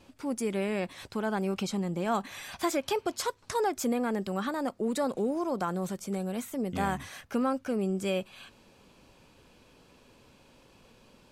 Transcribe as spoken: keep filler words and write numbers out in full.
캠프지를 돌아다니고 계셨는데요. 사실 캠프 첫 턴을 진행하는 동안 하나는 오전, 오후로 나누어서 진행을 했습니다. 예. 그만큼 이제